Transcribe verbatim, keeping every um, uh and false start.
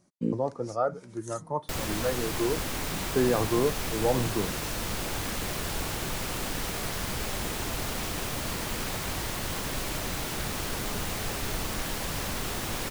Cependant, Conrad devient compte dans les Mile Go, Player Go et Worms Go.